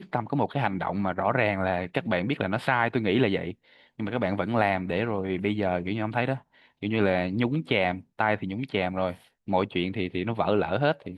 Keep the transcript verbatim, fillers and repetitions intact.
Tâm có một cái hành động mà rõ ràng là các bạn biết là nó sai, tôi nghĩ là vậy, nhưng mà các bạn vẫn làm để rồi bây giờ kiểu như ông thấy đó, kiểu như là nhúng chàm tay thì nhúng chàm rồi, mọi chuyện thì thì nó vỡ lỡ hết thì